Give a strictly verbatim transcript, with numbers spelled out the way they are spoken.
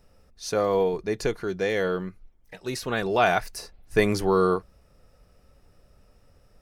So they took her there. At least when I left, things were